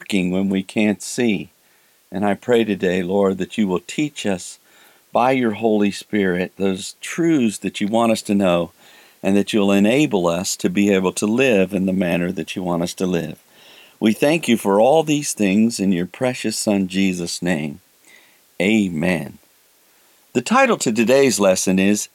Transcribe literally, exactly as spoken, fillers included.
working when we can't see. And I pray today, Lord, that you will teach us by your Holy Spirit those truths that you want us to know, and that you'll enable us to be able to live in the manner that you want us to live. We thank you for all these things in your precious Son, Jesus' name. Amen. The title to today's lesson is